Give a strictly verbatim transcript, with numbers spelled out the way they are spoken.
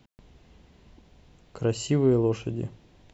красивые лошади